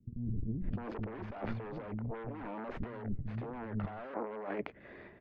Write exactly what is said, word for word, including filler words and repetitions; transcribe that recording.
One of the police officers like, well, you know, unless they're stealing your car or like